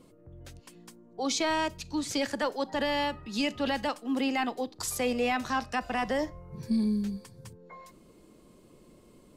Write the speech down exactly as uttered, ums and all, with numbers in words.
O'sha tikuv sexida o'tirib, yerto'lada umringlarni o'tkazsanglar ham xalq gapiradi. Hmm.